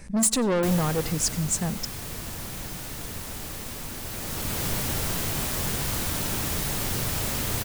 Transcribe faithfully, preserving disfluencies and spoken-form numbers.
Mister Rory nodded his consent.